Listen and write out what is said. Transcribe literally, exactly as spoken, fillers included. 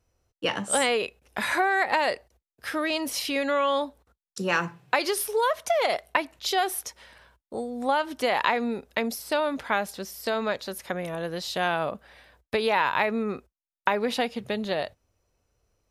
Yes. Like, her at Corinne's funeral. Yeah. I just loved it. I just loved it. I'm I'm so impressed with so much that's coming out of the show. But yeah, I'm I wish I could binge it.